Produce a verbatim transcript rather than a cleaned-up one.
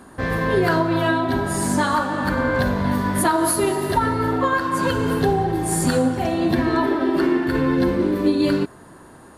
悠悠愁，就算分不清歡笑悲憂。